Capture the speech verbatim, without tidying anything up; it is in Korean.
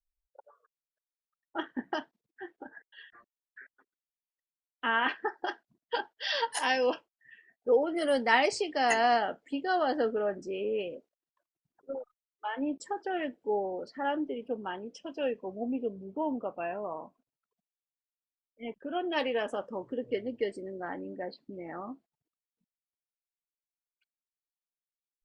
아, 아이고. 오늘은 날씨가 비가 와서 그런지 좀 많이 처져 있고, 사람들이 좀 많이 처져 있고, 몸이 좀 무거운가 봐요. 네, 그런 날이라서 더 그렇게 느껴지는 거 아닌가 싶네요.